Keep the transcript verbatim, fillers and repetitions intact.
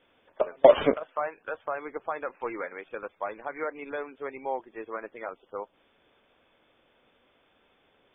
That's fine. That's fine. We can find out for you anyway, so that's fine. Have you had any loans or any mortgages or anything else at all?